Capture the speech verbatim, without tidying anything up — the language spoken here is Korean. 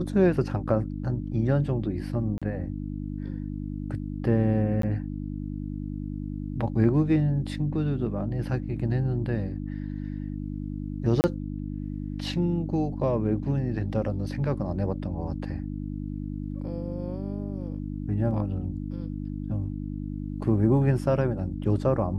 호주에서 잠깐 한 이 년 정도 있었는데 음. 그때 막 외국인 친구들도 많이 사귀긴 했는데 여자친구가 외국인이 된다라는 생각은 안 해봤던 것 같아. 오, 아, 왜냐면은 음, 좀 그 외국인 사람이 난 여자로 안